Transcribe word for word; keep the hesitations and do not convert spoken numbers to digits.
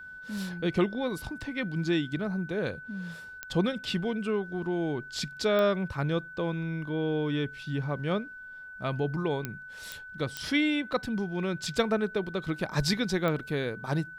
음. 결국은 선택의 문제이기는 한데 음. 저는 기본적으로 직장 다녔던 거에 비하면 아, 뭐 물론 그러니까 수입 같은 부분은 직장 다닐 때보다 그렇게 아직은 제가 그렇게 많이